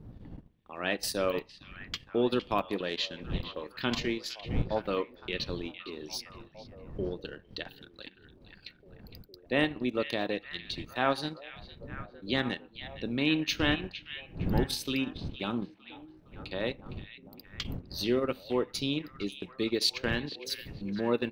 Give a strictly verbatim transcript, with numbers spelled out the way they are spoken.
All right, so older population in both countries, although Italy is older, definitely. Then we look at it in two thousand. Yemen, the main trend, mostly young, okay? zero to fourteen is the biggest trend. It's more than